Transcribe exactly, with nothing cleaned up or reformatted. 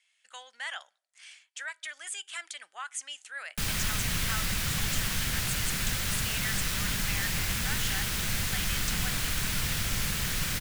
the gold medal. Director Lizzie Kempton walks me through it and tells me how the cultural differences between skaters in North America and Russia played into what he